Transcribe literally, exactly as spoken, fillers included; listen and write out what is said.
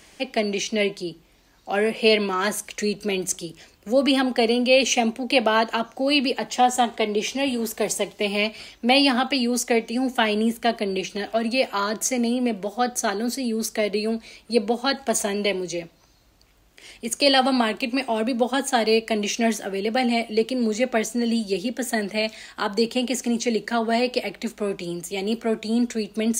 Conditioner की और hair mask treatments की, वो भी हम करेंगे। शैम्पू के बाद आप कोई भी अच्छा सा कंडीशनर यूज़ कर सकते हैं। मैं यहाँ पे यूज़ करती हूँ फाइनीस का कंडीशनर, और ये आज से नहीं, मैं बहुत सालों से यूज़ कर रही हूँ, ये बहुत पसंद है मुझे। इसके अलावा मार्केट में और भी बहुत सारे कंडीशनर्स अवेलेबल हैं, लेकिन मुझे पर्सनली यही पसंद है। आप देखें कि इसके नीचे लिखा हुआ है कि एक्टिव प्रोटीन्स, यानी प्रोटीन ट्रीटमेंट्स